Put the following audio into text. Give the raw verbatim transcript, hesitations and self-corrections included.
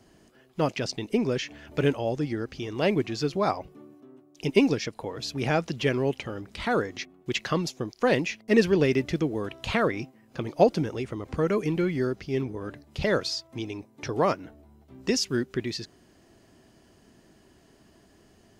Not just in English, but in all the European languages as well. In English, of course, we have the general term carriage, which comes from French and is related to the word carry, coming ultimately from a Proto-Indo-European word kers, meaning to run. This root produces